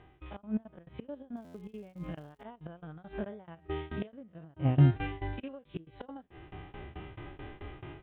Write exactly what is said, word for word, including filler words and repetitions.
fa una preciosa analogia entre la casa, la nostra llar, i el ventre matern. Viu així, som